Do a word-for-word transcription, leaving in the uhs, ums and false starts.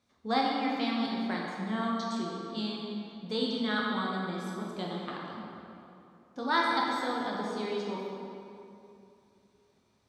Letting your family and friends know to tune in. They do not want to miss what's going to happen. The last episode of the series will